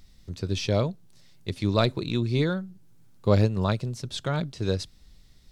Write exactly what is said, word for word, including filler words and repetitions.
to the show. If you like what you hear, go ahead and like and subscribe to this